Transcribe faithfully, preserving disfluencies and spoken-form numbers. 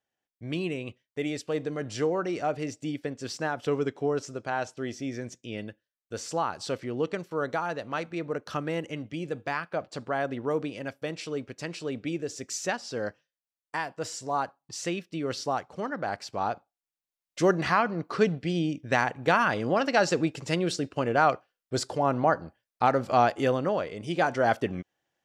meaning that he has played the majority of his defensive snaps over the course of the past three seasons in the slot. So if you're looking for a guy that might be able to come in and be the backup to Bradley Roby and eventually potentially be the successor at the slot safety or slot cornerback spot, Jordan Howden could be that guy. And one of the guys that we continuously pointed out was Quan Martin out of uh, Illinois, and he got drafted